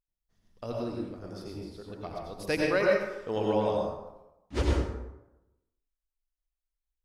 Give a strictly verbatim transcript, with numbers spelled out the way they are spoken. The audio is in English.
ugly behind the scenes is certainly possible. Let's take a break, and we'll roll on.